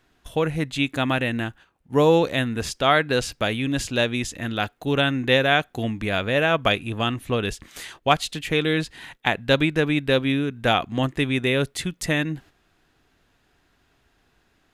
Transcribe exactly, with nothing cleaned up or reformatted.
Jorge G. Camarena, Row and the Stardust by Eunice Levis, and La Curandera Cumbiavera by Ivan Flores. Watch the trailers at w w w dot montevideo two ten